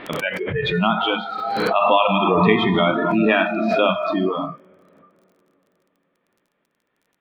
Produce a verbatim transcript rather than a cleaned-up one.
effective pitcher, not just a bottom of the rotation guy, that he has the stuff to uh,